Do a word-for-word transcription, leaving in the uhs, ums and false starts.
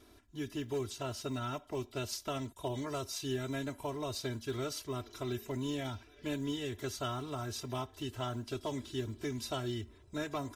อยู่ที่โบสถ์ศาสนาโปรเตสแตนต์ของรัสเซียในนครลอสแอนเจลิสรัฐแคลิฟอร์เนียแม้นมีเอกสารหลายฉบับที่ท่านจะต้องเขียนตื่มใส่ในบาง